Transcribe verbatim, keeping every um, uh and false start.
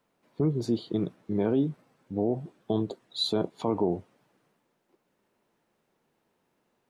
Finden sich in Merry, Vaud und Saint-Fargeau.